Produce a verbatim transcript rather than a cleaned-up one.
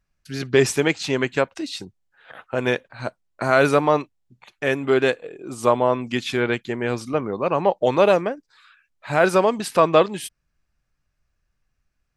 Bizi beslemek için yemek yaptığı için. Hani he- her zaman en böyle e, zaman geçirerek yemeği hazırlamıyorlar ama ona rağmen her zaman bir standardın